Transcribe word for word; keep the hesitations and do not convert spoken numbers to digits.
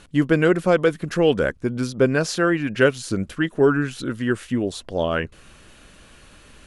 You've been notified by the control deck that it has been necessary to jettison three quarters of your fuel supply.